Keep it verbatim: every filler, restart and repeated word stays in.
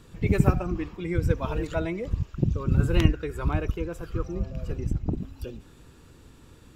के साथ हम बिल्कुल ही उसे बाहर निकालेंगे, तो नज़रें एंड तक जमाए रखिएगा साथियों अपनी। चलिए सर, चलिए।